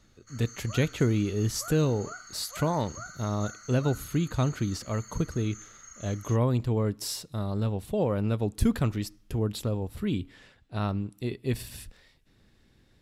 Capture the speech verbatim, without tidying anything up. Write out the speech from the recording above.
the trajectory is still strong. Uh, level three countries are quickly uh, growing towards uh, level four, and level two countries towards level three. Um, if